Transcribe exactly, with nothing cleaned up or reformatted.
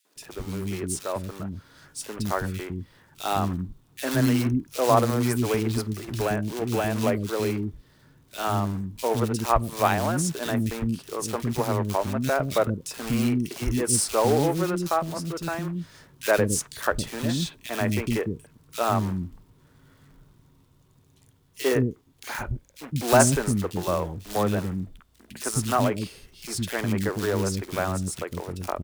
to the movie itself and the cinematography. Um, and then he, a lot of movies, the way he just he blend, will blend like really um, over-the-top violence, and I think some people have a problem with that, but to me, he, it's so over-the-top most of the time that it's cartoonish, and I think it um, it lessens the blow more than, because it's not like he's trying to make it realistic violence, it's like over the top.